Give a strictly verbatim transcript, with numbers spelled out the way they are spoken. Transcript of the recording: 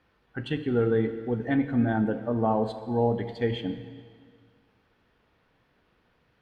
particularly with any command that allows raw dictation.